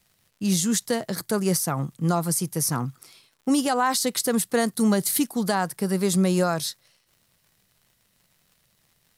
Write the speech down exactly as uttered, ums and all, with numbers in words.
e justa retaliação. Nova citação. O Miguel acha que estamos perante uma dificuldade cada vez maior